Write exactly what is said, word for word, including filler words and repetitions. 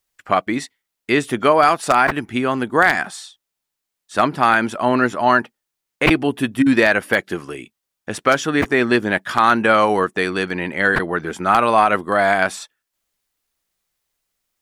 puppies is to go outside and pee on the grass. Sometimes owners aren't able to do that effectively, especially if they live in a condo or if they live in an area where there's not a lot of grass.